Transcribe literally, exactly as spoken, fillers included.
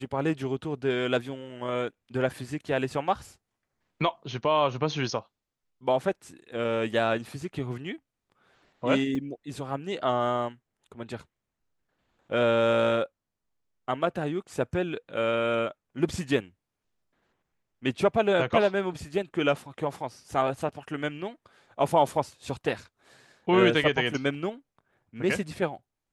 J'ai parlé du retour de l'avion, euh, de la fusée qui allait sur Mars. Non, j'ai pas, j'ai pas suivi ça. Bah en fait, euh, il y a une fusée qui est revenue Ouais. et ils m'ont- ils ont ramené un, comment dire, euh, un matériau qui s'appelle euh, l'obsidienne. Mais tu vois pas, le- pas la D'accord. même obsidienne que la, Fran- qu'en France. Ça, ça porte le même nom. Enfin en France, sur Terre. Oui, oui, Euh, ça t'inquiète, porte le t'inquiète. même nom, mais Ok. c'est différent.